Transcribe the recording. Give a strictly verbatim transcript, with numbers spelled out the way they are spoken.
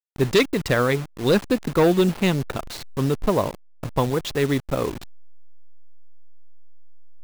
The dignitary lifted the golden handcuffs from the pillow upon which they reposed.